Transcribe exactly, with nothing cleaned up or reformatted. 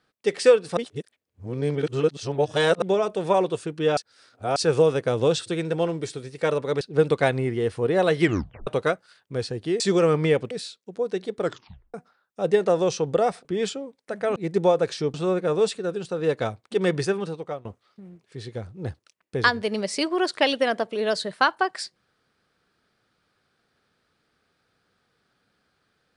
και ξέρω ότι θα μπορώ να το βάλω το ΦΠΑ σε δώδεκα δόσεις. Αυτό γίνεται μόνο με πιστωτική κάρτα που κάποιος δεν το κάνει η ίδια η εφορία, αλλά γίνεται το κα μέσα εκεί. Σίγουρα με μία από τις. Οπότε εκεί πρακτικά αντί να τα δώσω μπραφ πίσω, τα κάνω. Γιατί μπορώ να τα αξιοποιήσω δώδεκα δόσεις και τα δίνω σταδιακά. Και με εμπιστεύομαι ότι θα το κάνω. Mm. Φυσικά. Ναι. Παίζει. Αν δεν είμαι σίγουρος, καλύτερα να τα πληρώσω εφάπαξ.